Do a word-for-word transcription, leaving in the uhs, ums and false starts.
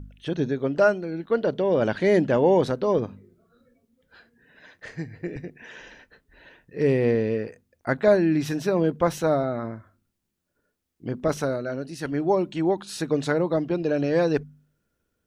Yo te estoy contando, le cuento a todo, a la gente, a vos, a todo. eh, acá el licenciado me pasa me pasa la noticia. Milwaukee Bucks se consagró campeón de la N B A de